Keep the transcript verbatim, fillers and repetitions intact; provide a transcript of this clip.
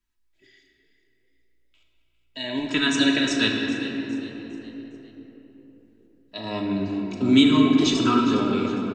آه، ممكن أسألك أنا سؤال؟ آم، مين هو مكتشف الدورة الدموية؟